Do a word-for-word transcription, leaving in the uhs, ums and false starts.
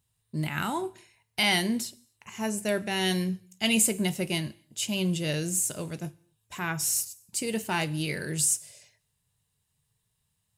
now? And has there been any significant changes over the past two to five years